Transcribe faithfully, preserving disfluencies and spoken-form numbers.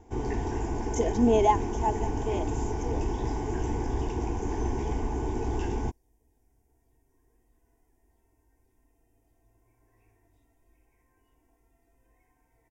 Dormire a casa presto.